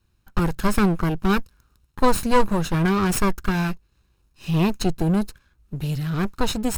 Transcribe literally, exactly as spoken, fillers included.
अर्थसंकल्पांत कसल्यो घोशणा आसात काय हें चिंतूनच भिरांत कशी दिसता.